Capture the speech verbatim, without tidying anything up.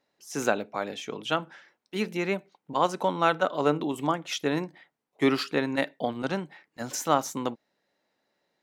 sizlerle paylaşıyor olacağım. Bir diğeri, bazı konularda alanında uzman kişilerin görüşlerine, onların nasıl aslında